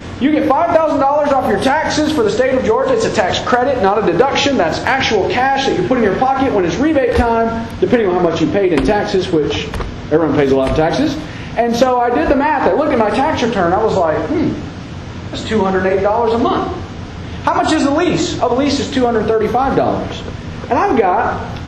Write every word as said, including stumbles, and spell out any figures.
You get five thousand dollars off your taxes for the state of Georgia. It's a tax credit, not a deduction. That's actual cash that you put in your pocket when it's rebate time, depending on how much you paid in taxes, which everyone pays a lot of taxes. And so I did the math. I looked at my tax return. I was like, hmm, that's two hundred eight dollars a month. How much is the lease? Oh, the lease is two hundred thirty-five dollars. And I've got